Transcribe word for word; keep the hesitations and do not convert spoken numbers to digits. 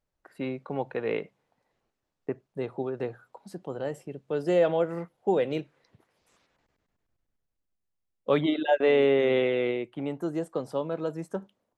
sí, como que de, de, de, juve, de, ¿cómo se podrá decir? Pues de amor juvenil. Oye, ¿y la de quinientos días con Summer, la has visto?